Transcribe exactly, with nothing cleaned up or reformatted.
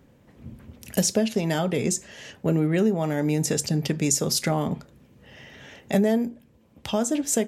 especially nowadays when we really want our immune system to be so strong. And then positive psychology